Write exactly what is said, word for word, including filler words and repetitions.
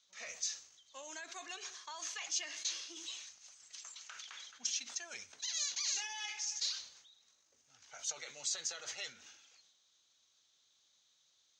Pet? Oh, no problem. I'll fetch her. What's she doing? Next! Perhaps I'll get more sense out of him.